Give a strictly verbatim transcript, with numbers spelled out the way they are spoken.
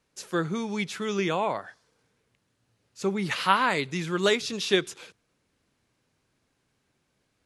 for who we truly are. So we hide these relationships